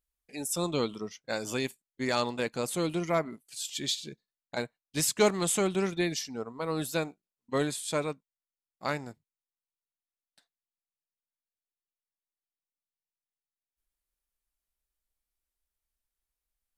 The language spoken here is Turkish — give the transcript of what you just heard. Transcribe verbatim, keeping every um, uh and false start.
insanı da öldürür. Yani zayıf bir anında yakalasa öldürür abi. İşte, yani risk görmüyorsa öldürür diye düşünüyorum. Ben o yüzden böyle suçlara aynen.